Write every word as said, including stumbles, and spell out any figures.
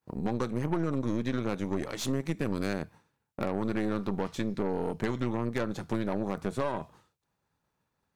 뭔가 좀 해보려는 그 의지를 가지고 열심히 했기 때문에 오늘의 이런 또 멋진 또 배우들과 함께하는 작품이 나온 것 같아서